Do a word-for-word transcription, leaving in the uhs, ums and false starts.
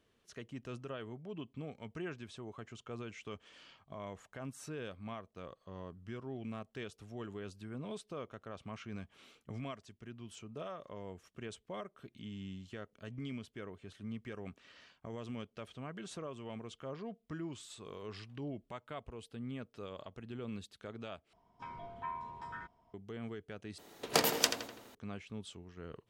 Какие-то тест-драйвы будут. Ну, прежде всего хочу сказать, что в конце марта беру на тест Volvo эс девяносто, как раз машины в марте придут сюда, в пресс-парк, и я одним из первых, если не первым, возьму этот автомобиль, сразу вам расскажу. Плюс жду, пока просто нет определенности, когда бэ эм вэ пять начнутся уже